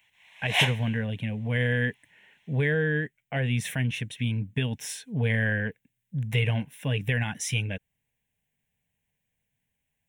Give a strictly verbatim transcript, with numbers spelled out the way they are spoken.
I sort of wonder, like, you know, where where are these friendships being built where they don't, like, they're not seeing that